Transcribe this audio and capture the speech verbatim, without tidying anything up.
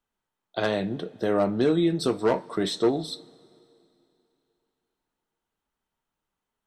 And there are millions of rock crystals.